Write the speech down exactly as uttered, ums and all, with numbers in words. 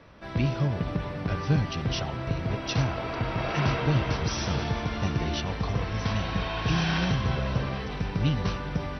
Behold, a virgin shall be with child, and bear a son, and they shall call his name Emmanuel, meaning